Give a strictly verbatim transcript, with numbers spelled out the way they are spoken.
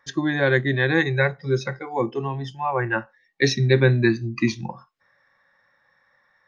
eskubidearekin ere indartu dezakegu autonomismoa baina ez independentismoa.